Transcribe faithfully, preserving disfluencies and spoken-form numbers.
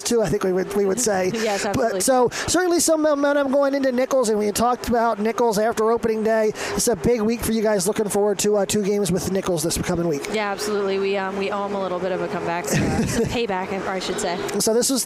too, I think we would we would say. Yes, absolutely. But, so certainly some momentum going into Nichols, and we talked about Nichols after opening day. It's a big week for you guys. Looking forward to uh, two games with Nichols this coming week. Yeah, absolutely. We um, we owe them a little bit of a comeback, uh, some payback, or I should say. So this was